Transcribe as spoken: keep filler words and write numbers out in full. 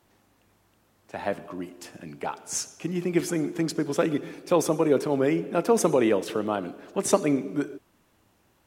To have grit and guts. Can you think of things people say? You can tell somebody or tell me? Now tell somebody else for a moment. What's something that